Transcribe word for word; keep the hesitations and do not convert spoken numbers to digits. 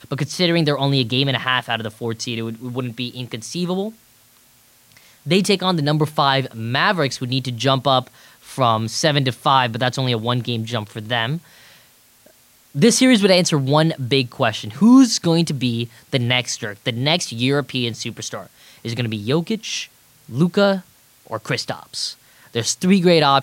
But considering they're only a game and a half out of the fourth seed, it, would, it wouldn't be inconceivable. They take on the number five Mavericks, would need to jump up from seven to five, but that's only a one-game jump for them. This series would answer one big question. Who's going to be the next Dirk, the next European superstar? Is it going to be Jokic, Luka, or Kristaps? There's three great options.